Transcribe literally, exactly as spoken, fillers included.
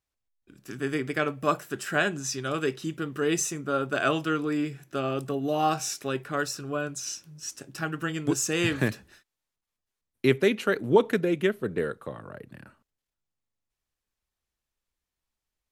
they, they, they gotta buck the trends, you know? They keep embracing the, the elderly, the the lost, like Carson Wentz. It's t- time to bring in the saved. If they trade, what could they get for Derek Carr right now?